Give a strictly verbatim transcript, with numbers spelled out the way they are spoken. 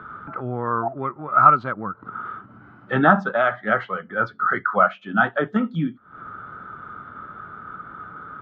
or what? How does that work? And that's actually, actually that's a great question. I, I think you